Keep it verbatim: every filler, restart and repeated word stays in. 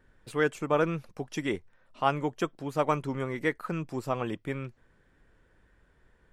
소의 출발은 북측이 한국 측 부사관 두 명에게 큰 부상을 입힌